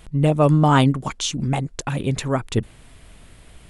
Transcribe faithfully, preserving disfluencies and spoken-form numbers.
"Never mind what you meant," I interrupted.